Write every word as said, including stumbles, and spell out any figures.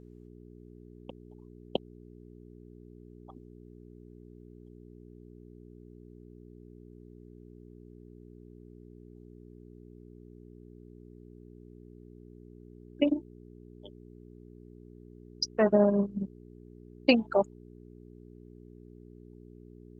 Pero cinco.